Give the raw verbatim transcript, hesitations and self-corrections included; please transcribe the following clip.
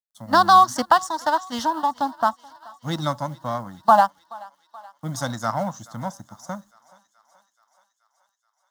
Non, non, c'est pas le son savoir, c'est les gens ne l'entendent pas. Oui, ils ne l'entendent pas, oui. Voilà. Oui, mais ça les arrange justement, c'est pour ça.